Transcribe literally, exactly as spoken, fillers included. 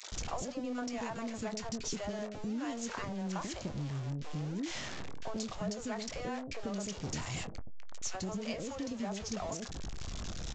Außerdem jemand, der einmal gesagt hat, ich werde niemals eine Waffe in die Hand nehmen. Und heute sagt er genau das Gegenteil. zweitausendelf wurde die Wehrpflicht ausgesetzt.